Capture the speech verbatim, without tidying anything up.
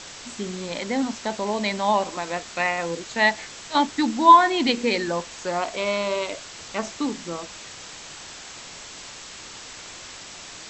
Sì, ed è uno scatolone enorme per tre euro, cioè sono più buoni dei Kellogg's, è, è assurdo.